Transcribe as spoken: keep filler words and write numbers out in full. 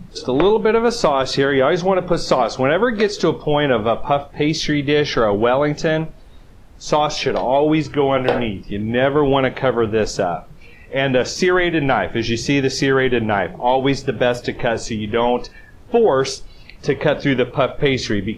Just a little bit of a sauce here. You always want to put sauce. Whenever it gets to a point of a puff pastry dish or a Wellington, sauce should always go underneath. You never want to cover this up. And a serrated knife, as you see the serrated knife, always the best to cut so you don't force to cut through the puff pastry.